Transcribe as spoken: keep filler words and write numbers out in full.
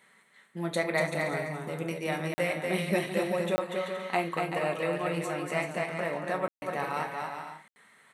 Muchas gracias, Juan. Definitivamente me ayudaste mucho a encontrarle un horizonte a esta pregunta porque estaba